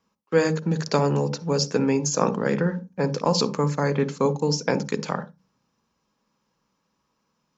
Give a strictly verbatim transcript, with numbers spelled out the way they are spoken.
Greg McDonald was the main songwriter, and also provided vocals and guitar.